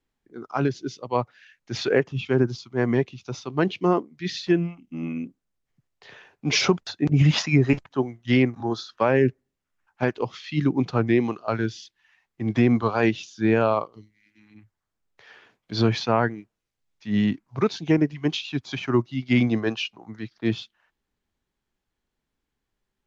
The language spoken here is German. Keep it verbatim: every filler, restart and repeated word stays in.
alles ist, aber desto älter ich werde, desto mehr merke ich, dass da manchmal ein bisschen mh, ein Schubs in die richtige Richtung gehen muss, weil halt auch viele Unternehmen und alles in dem Bereich sehr, ähm, wie soll ich sagen, die benutzen gerne die menschliche Psychologie gegen die Menschen, um wirklich